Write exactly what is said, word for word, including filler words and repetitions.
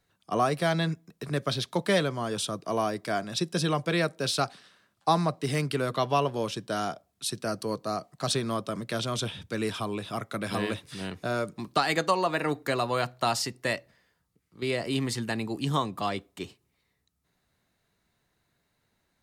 alaikäinen, että ne pääsisi kokeilemaan, jos sä oot alaikäinen. Sitten sillä on periaatteessa ammattihenkilö, joka valvoo sitä, sitä tuota kasinoa tai mikä se on se pelihalli, arkadehalli. Ne, ne. Ö, Mutta eikä tolla verukkeella voi ottaa sitten vie ihmisiltä niinku ihan kaikki.